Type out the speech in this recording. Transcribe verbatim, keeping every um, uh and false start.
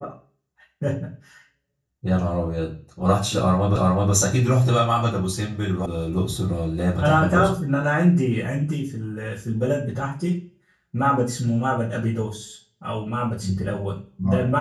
يا نهار ابيض، ما رحتش الاهرامات الاهرامات بس اكيد رحت بقى معبد ابو سمبل والاقصر ولا إيه؟ انا متاحف الاقصر. تعرف ان انا عندي عندي في ال- في البلد بتاعتي معبد اسمه معبد ابيدوس او معبد ست الاول. ده